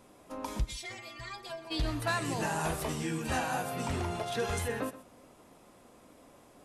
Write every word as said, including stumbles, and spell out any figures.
Love you, love you, Joseph.